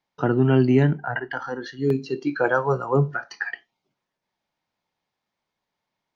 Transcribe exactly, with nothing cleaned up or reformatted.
Jardunaldian arreta jarri zaio hitzetik harago dagoen praktikari.